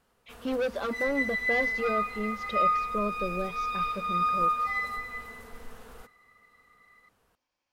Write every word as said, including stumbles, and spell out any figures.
He was among the first Europeans to explore the West African coast.